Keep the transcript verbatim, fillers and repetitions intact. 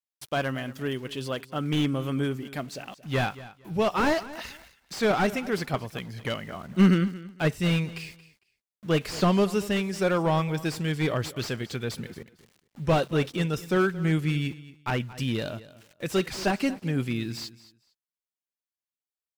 Spider-Man three, which is like a meme of a movie, comes out. Yeah. Well, I so I think there's a couple things going on. Mm-hmm. I think like some of the things that are wrong with this movie are specific to this movie. But like in the third movie idea, it's like second movies